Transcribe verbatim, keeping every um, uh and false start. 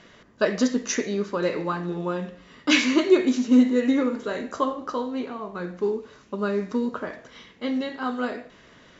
like just to trick you for that one moment and then you immediately was like call call me out of my bull of my bull crap and then I'm like